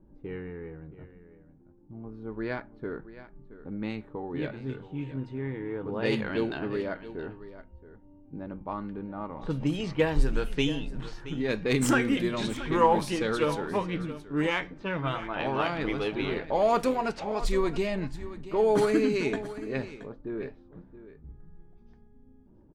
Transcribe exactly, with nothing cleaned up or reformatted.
Material in there. Well, there's a reactor. A Mako reactor. Yeah, there's a huge material layer in there. They built the reactor. And then abandoned that on. So these guys are the thieves. Yeah, they it's moved like in on the ship with territory. Fucking reactor, man. Like, Alright, like let's do it. Oh, I don't want to talk to you again. Go away. Yes, let's do it.